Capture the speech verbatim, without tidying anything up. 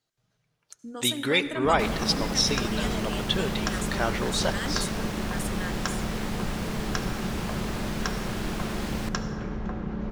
The great right is not seen as an opportunity for casual sex.